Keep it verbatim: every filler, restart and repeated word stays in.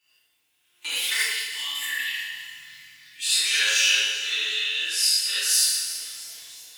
Your suggestion is this.